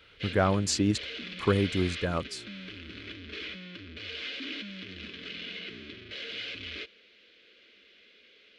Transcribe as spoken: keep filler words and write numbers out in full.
McGowan ceased, prey to his doubts.